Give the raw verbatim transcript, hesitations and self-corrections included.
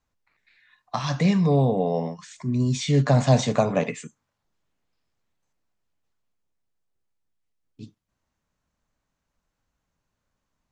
あ、でも、にしゅうかん、さんしゅうかんぐらいです。い